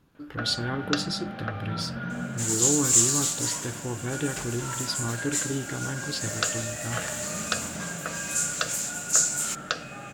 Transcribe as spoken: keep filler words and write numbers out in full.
Profesionaalkuuses septembris mängu Lower juhatas De Fouverjagu Inglismaa kõrgliiga mängus Evertoniga.